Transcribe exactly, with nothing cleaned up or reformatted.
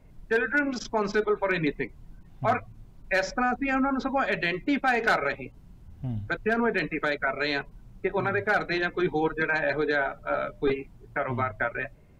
children responsible for anything. और इस तरह से ਉਹਨਾਂ ਨੂੰ ਸਗੋਂ ਆਇਡੈਂਟੀਫਾਈ ਕਰ ਰਹੇ ਬੱਚਿਆਂ ਨੂੰ ਆਇਡੈਂਟੀਫਾਈ ਕਰ ਰਹੇ ਆ ਕਿ ਉਹਨਾਂ ਦੇ ਘਰ ਦੇ ਜਾਂ ਕੋਈ ਹੋਰ ਜਿਹੜਾ ਇਹੋ ਜਿਹਾ ਕੋਈ ਕਾਰੋਬਾਰ ਕਰ ਰਿਹਾ